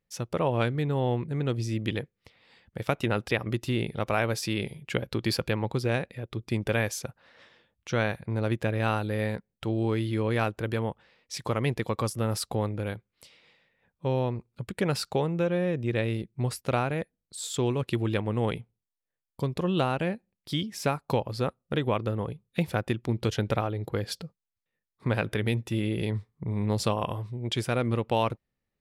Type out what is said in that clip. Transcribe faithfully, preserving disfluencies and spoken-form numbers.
Sa però è meno è meno visibile. Ma infatti in altri ambiti la privacy, cioè tutti sappiamo cos'è e a tutti interessa. Cioè nella vita reale tu, io e altri abbiamo sicuramente qualcosa da nascondere. O, o più che nascondere direi mostrare solo a chi vogliamo noi. Controllare chi sa cosa riguardo a noi. È infatti il punto centrale in questo. Ma altrimenti, non so, ci sarebbero porte